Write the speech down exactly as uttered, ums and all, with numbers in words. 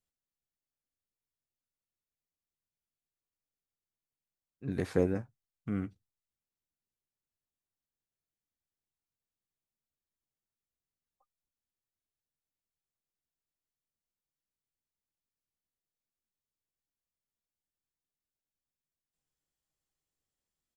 الإفادة. مم.